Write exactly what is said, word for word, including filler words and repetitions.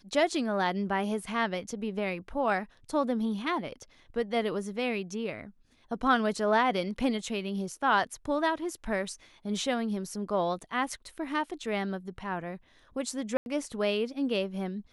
judging Aladdin by his habit to be very poor, told him he had it, but that it was very dear. Upon which Aladdin, penetrating his thoughts, pulled out his purse, and showing him some gold, asked for half a dram of the powder, which the druggist weighed and gave him,